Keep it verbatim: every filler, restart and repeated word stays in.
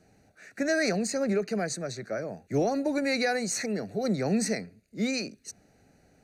근데 왜 영생을 이렇게 말씀하실까요? 요한복음이 얘기하는 이 생명 혹은 영생, 이